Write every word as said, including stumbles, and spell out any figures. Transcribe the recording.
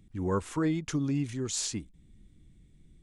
You are free to leave your seat.